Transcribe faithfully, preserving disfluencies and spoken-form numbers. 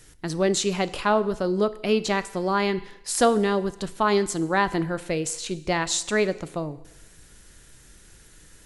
As when she had cowed with a look Ajax the lion, so now with defiance and wrath in her face, she dashed straight at the foe.